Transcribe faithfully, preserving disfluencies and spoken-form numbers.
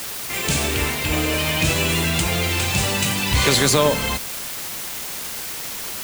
계속해서